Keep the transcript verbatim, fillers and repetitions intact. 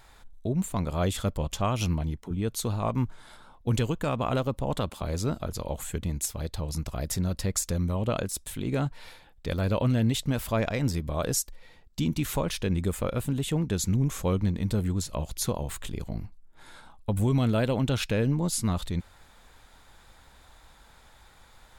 umfangreich Reportagen manipuliert zu haben und der Rückgabe aller Reporterpreise, also auch für den zweitausenddreizehner Text Der Mörder als Pfleger, der leider online nicht mehr frei einsehbar ist, dient die vollständige Veröffentlichung des nun folgenden Interviews auch zur Aufklärung. Obwohl man leider unterstellen muss, nach den